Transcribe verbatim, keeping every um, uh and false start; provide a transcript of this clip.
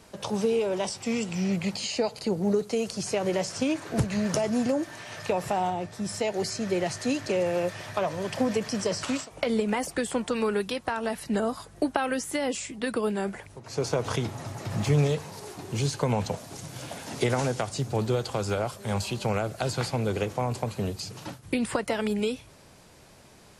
Trouver euh, l'astuce du, du t-shirt qui est rouloté, qui sert d'élastique, ou du bas nylon, qui, enfin, qui sert aussi d'élastique. Euh, voilà, on trouve des petites astuces. Les masques sont homologués par l'A F N O R ou par le C H U de Grenoble. Il faut que ça soit pris du nez jusqu'au menton. Et là, on est parti pour deux à trois heures. Et ensuite, on lave à soixante degrés pendant trente minutes. Une fois terminé,